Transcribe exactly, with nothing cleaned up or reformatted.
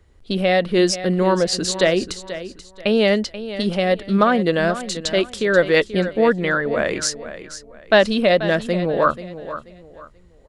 He had his enormous estate, and he had mind enough to take care of it in ordinary ways, but he had nothing more.